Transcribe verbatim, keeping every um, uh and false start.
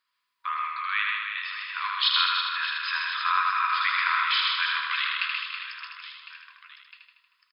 Bangui ist die Hauptstadt der Zentralafrikanischen Republik.